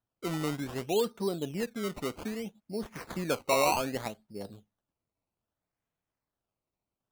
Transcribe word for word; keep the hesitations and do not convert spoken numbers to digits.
Um nun diese wohltuenden Wirkungen zu erzielen, muss das Ziel auf Dauer angehalten werden.